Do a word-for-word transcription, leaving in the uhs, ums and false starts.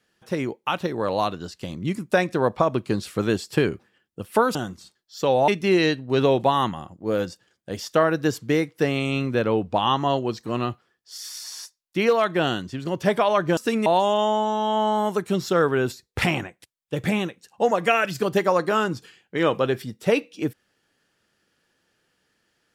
I'll tell you, I'll tell you where a lot of this came. You can thank the Republicans for this too. The first ones, so all they did with Obama was they started this big thing that Obama was going to steal our guns. He was going to take all our guns. All the conservatives panicked. They panicked. Oh my God, he's going to take all our guns. You know, but if you take, if